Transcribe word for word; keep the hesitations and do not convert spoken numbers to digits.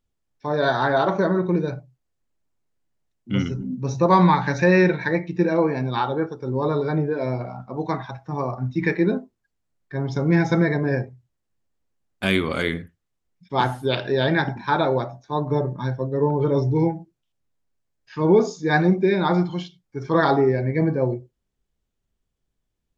فهيعرفوا يعملوا كل ده. بس امم. بس طبعا مع خسائر حاجات كتير قوي. يعني العربيه بتاعت الولد الغني ده، آه، ابوه كان حاططها انتيكه كده، كان مسميها ساميه جمال. ايوه ايوه. فهت يا عيني هتتحرق وهتتفجر، هيفجروها من غير قصدهم. فبص يعني انت ايه، انا عايز تخش تتفرج عليه، يعني جامد قوي.